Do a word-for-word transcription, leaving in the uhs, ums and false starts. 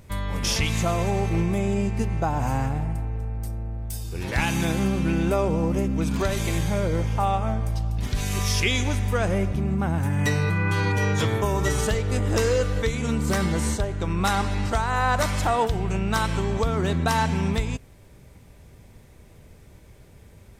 When she told me goodbye, well, I knew, Lord, it was breaking her heart, but she was breaking mine. So for the sake of her feelings and the sake of my pride, I told her not to worry about me.